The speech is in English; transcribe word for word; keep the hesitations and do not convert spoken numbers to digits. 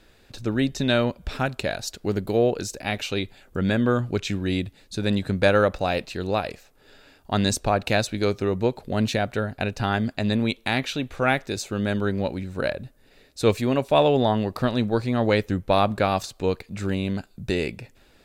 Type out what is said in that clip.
to the Read to Know podcast, where the goal is to actually remember what you read so then you can better apply it to your life. On this podcast, we go through a book one chapter at a time, and then we actually practice remembering what we've read. So if you want to follow along, we're currently working our way through Bob Goff's book, Dream Big.